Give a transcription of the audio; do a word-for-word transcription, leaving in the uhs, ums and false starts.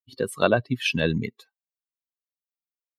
ich das relativ schnell mit.